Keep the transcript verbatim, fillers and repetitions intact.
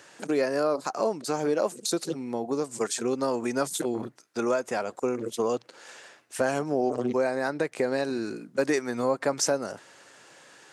يعني هو حقهم بصراحة بيلاقوا فرصتهم موجودة في برشلونة وبينافسوا دلوقتي على كل البطولات، فاهم؟ و- ويعني عندك كمال بادئ من هو كام سنة.